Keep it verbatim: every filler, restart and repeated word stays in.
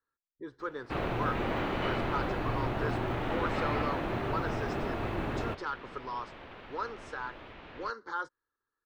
He was putting in some work. Whereas Patrick Mahomes this week, four solo, one assisted, two tackle for loss, one sack, one pass